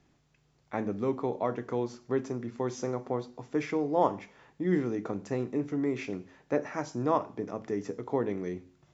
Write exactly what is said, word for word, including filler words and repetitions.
And the local articles written before Singapore's official launch usually contain information that has not been updated accordingly.